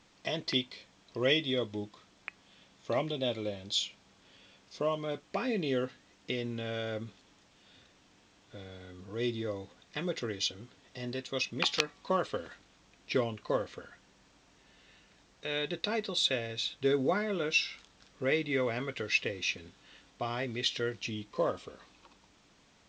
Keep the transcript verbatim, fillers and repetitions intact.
antique radio book from the Netherlands, from a pioneer in um, um, radio amateurism, and it was Mister Corver, John Corver. Uh, the title says The Wireless Radio Amateur Station by Mister G. Corver.